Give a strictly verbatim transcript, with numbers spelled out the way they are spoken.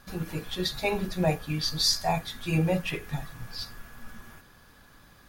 Fixtures tended to make use of stacked geometric patterns.